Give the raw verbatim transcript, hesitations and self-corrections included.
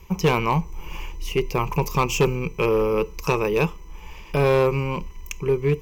vingt et un ans suite à un contrat de jeune euh, travailleur. Euh, le but